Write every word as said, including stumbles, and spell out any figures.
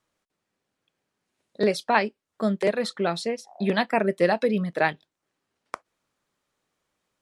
L'espai conté rescloses i una carretera perimetral.